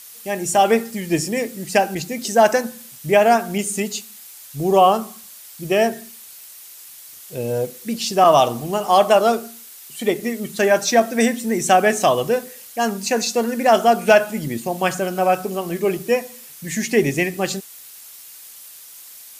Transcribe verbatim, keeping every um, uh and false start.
Yani isabet yüzdesini yükseltmişti ki zaten bir ara Misic, Burak'ın bir de e, bir kişi daha vardı. Bunlar arda arda sürekli üç sayı atışı yaptı ve hepsinde isabet sağladı. Yani dış atışlarını biraz daha düzeltti gibi. Son maçlarına baktığımız zaman Euroleague'de düşüşteydi. Zenit maçın